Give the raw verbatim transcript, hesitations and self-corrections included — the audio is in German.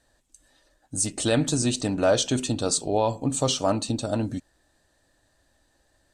Sie klemmte sich den Bleistift hinters Ohr und verschwand hinter einem Bücherregal.